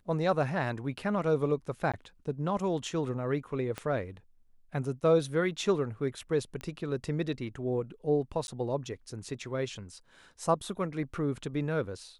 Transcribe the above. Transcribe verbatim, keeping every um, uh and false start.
On the other hand, we cannot overlook the fact that not all children are equally afraid, and that those very children who express particular timidity toward all possible objects and situations subsequently prove to be nervous.